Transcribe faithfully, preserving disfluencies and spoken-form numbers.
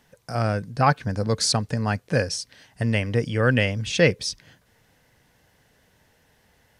a document that looks something like this and named it Your Name Shapes.